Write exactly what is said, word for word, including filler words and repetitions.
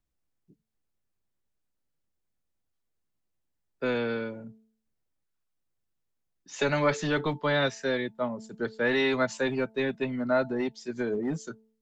É, você não gosta de acompanhar a série, então? Você prefere uma série que já tenha terminado aí pra você ver isso?